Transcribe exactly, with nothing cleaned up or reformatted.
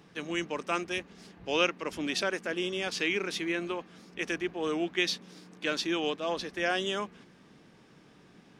Es muy importante poder profundizar esta línea, seguir recibiendo este tipo de buques que han sido votados este año.